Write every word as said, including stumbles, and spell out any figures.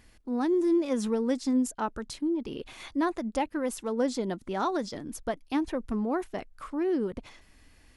London is religion's opportunity, not the decorous religion of theologians, but anthropomorphic, crude.